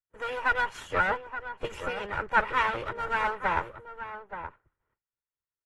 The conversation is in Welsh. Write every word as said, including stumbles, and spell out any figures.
Fe'i hanesion, ei llun yn parhau yn y wal dda.